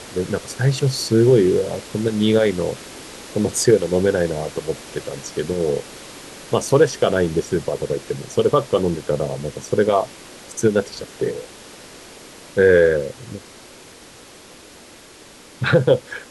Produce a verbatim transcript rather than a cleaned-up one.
で、なんか最初すごい、うわ、こんな苦いの、こんな強いの飲めないなと思ってたんですけど、まあそれしかないんで、スーパーとか行っても。そればっか飲んでたら、なんかそれが普通になってきちゃって、ええ